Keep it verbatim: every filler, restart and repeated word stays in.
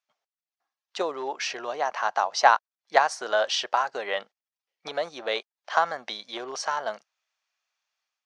就如史罗亚塔倒下，压死了十八个人，你们以为他们比耶路撒冷